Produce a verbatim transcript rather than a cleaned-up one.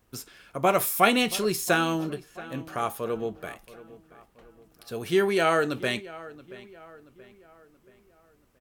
about a financially sound and profitable bank. So here we are in the bank.